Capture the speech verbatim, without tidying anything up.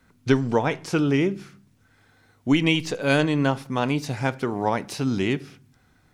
The right to live? We need to earn enough money to have the right to live?